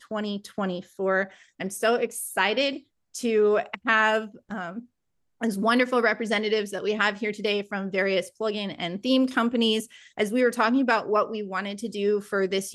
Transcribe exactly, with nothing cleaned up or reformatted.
twenty twenty-four. I'm so excited to have um, as wonderful representatives that we have here today from various plugin and theme companies, as we were talking about what we wanted to do for this